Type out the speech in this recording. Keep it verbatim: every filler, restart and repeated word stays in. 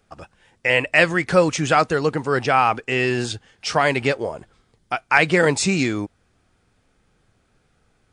And every coach who's out there looking for a job is trying to get one. I, I guarantee you